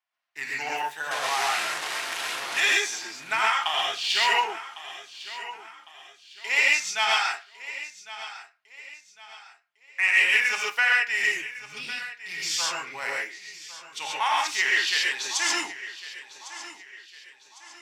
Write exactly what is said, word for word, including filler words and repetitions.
in North Carolina. This is not a show. It's not. It's not. It's not. And it is affected in certain ways. So I'm scared shitless too.